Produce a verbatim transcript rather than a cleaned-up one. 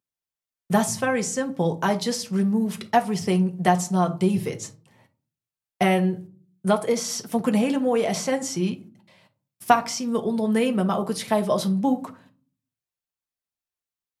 That's very simple. I just removed everything that's not David. En dat is, vond ik een hele mooie essentie. Vaak zien we ondernemen, maar ook het schrijven als een boek